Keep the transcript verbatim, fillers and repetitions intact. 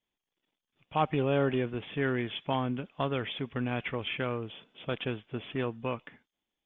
The popularity of the series spawned other supernatural shows, such as "The Sealed Book".